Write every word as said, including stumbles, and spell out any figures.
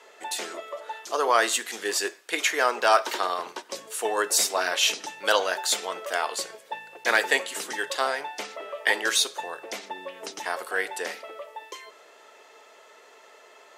YouTube. Otherwise, you can visit patreon.com forward slash MetalX1000. And I thank you for your time and your support. Have a great day.